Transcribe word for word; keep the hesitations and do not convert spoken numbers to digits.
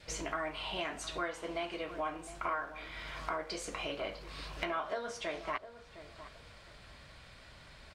and are enhanced, whereas the negative ones are are dissipated. And I'll illustrate that.